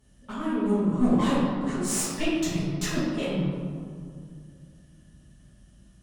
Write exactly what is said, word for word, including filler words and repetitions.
I know who I will speak to, to him.